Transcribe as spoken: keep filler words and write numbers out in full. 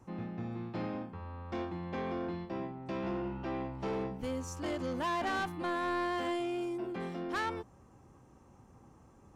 This little light of mine